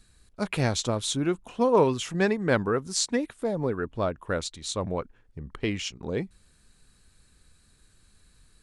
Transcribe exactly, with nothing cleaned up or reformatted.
"A cast-off suit of clothes from any member of the snake family," replied Cresty somewhat impatiently.